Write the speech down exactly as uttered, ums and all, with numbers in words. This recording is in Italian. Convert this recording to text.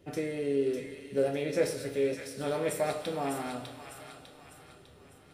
della mia vita, nel senso che non l'ho mai fatto, ma